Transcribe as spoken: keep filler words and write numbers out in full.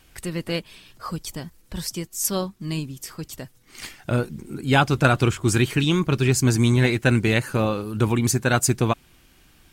aktivity, choďte. Prostě co nejvíc choďte. Já to teda trošku zrychlím, protože jsme zmínili i ten běh. Dovolím si teda citovat